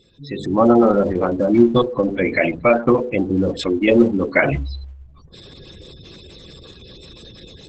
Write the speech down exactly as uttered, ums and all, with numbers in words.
Se sumaron a los levantamientos contra el califato entre los gobiernos locales.